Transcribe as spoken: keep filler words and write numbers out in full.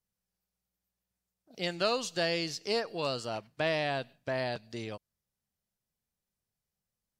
In those days, it was a bad, bad deal.